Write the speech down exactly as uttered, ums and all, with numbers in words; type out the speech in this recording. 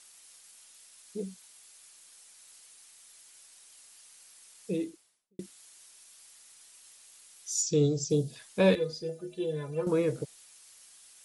E- sim, sim. É, eu sei porque a minha mãe é